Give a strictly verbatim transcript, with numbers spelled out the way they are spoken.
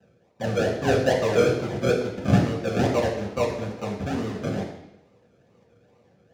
Van der Stoff arrested investigating the matter of intoxicant computers.